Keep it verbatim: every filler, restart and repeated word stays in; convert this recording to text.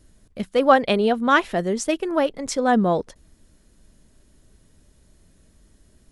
If they want any of my feathers, they can wait until I molt.